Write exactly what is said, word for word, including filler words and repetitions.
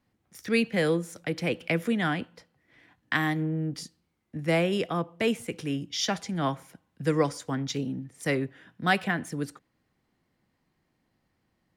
three pills I take every night, and they are basically shutting off the R O S one gene. So my cancer was